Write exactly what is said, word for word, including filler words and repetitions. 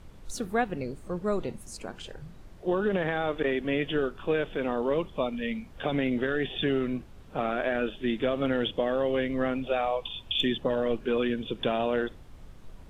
of revenue for road infrastructure. We're going to have a major cliff in our road funding coming very soon uh, as the governor's borrowing runs out. She's borrowed billions of dollars.